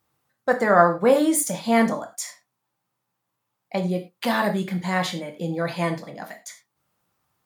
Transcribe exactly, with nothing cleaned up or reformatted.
But there are ways to handle it. And you gotta be compassionate in your handling of it.